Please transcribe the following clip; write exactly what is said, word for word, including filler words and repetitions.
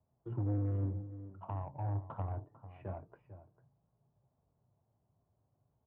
Women are all cut short.